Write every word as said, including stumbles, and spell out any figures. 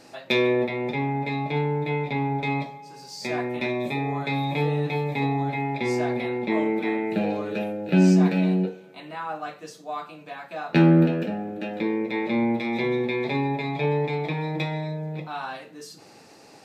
So it's a second, fourth, fifth, fourth, second, open, fourth, second, and now I like this walking back up. Uh, this